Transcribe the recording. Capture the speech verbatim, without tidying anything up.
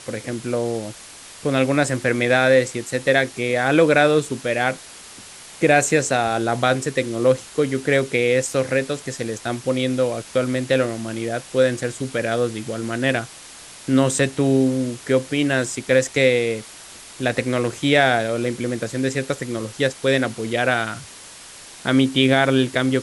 por ejemplo, con algunas enfermedades y etcétera, que ha logrado superar gracias al avance tecnológico. Yo creo que estos retos que se le están poniendo actualmente a la humanidad pueden ser superados de igual manera. No sé tú qué opinas, si crees que la tecnología o la implementación de ciertas tecnologías pueden apoyar a, a mitigar el cambio